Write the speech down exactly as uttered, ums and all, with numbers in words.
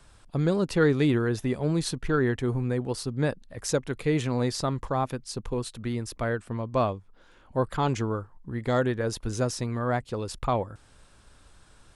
A military leader is the only superior to whom they will submit, except occasionally some prophet supposed to be inspired from above, or conjurer regarded as possessing miraculous power.